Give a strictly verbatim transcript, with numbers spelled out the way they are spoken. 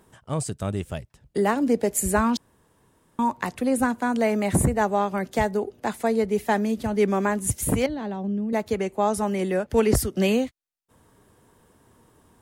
en ce temps des fêtes. L'arbre des petits anges à tous les enfants de la M R C d'avoir un cadeau. Parfois, il y a des familles qui ont des moments difficiles. Alors nous, la Québécoise, on est là pour les soutenir.